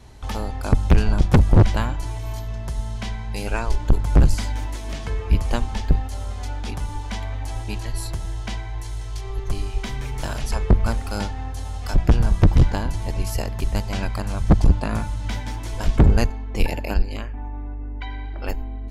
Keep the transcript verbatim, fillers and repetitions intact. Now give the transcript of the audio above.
uh, kabel lampu kota, merah untuk plus, hitam untuk min minus. Jadi kita sambungkan ke kabel lampu kota. Jadi saat kita nyalakan lampu kota, lampu L E D D R L nya, L E D